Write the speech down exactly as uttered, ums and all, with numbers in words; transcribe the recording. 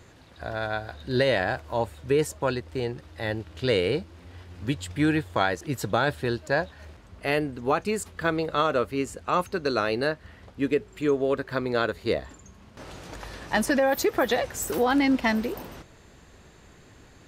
uh, layer of waste polythene and clay, which purifies. It's a biofilter, and what is coming out of is, after the liner, you get pure water coming out of here. And so there are two projects, one in Kandy